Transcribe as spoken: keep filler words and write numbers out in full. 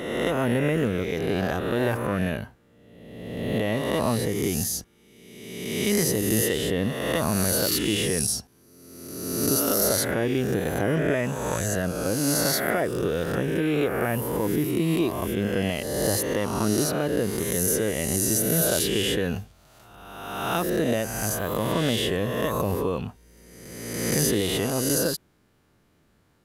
on the menu located in the upper left corner. Then click on Settings. In the Settings section, click on My Subscriptions. To start subscribing to the current plan, for example, subscribe to a twenty ringgit plan for fifteen gig of internet. Just tap on this button to cancel an existing subscription. After that, after confirmation, click Confirm. Cancellation of the subscription.